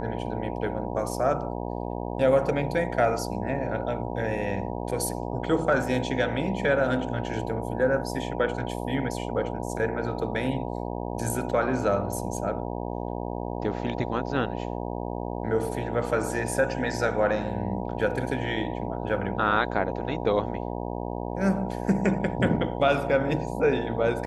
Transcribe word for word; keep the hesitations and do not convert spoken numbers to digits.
diferente do meu emprego ano passado. E agora também estou em casa, assim, né? É, tô assim, o que eu fazia antigamente era, antes, antes de ter um filho, era assistir bastante filme, assistir bastante série, mas eu tô bem desatualizado, assim, sabe? Teu filho tem quantos anos? Meu filho vai fazer sete meses agora, em dia trinta de, de, ma- de abril. Ah, cara, tu nem dorme. Basicamente isso aí, basicamente.